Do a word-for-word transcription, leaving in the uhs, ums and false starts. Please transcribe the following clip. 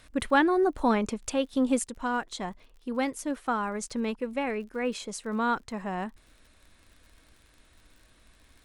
But when on the point of taking his departure, he went so far as to make a very gracious remark to her.